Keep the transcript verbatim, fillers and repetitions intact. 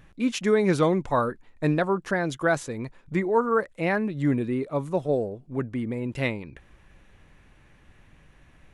each doing his own part and never transgressing, the order and unity of the whole would be maintained.